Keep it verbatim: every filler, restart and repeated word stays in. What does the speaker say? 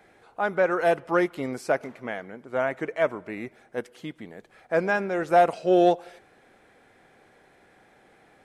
I'm better at breaking the second commandment than I could ever be at keeping it. And then there's that whole